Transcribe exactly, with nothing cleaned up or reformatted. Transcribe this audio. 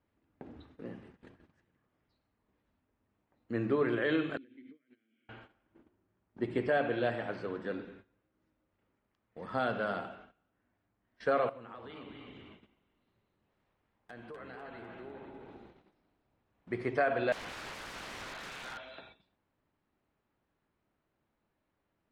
من دور العلم التي تعنى بكتاب الله عز وجل، وهذا شرف عظيم أن تعنى هذه الدور بكتاب الله.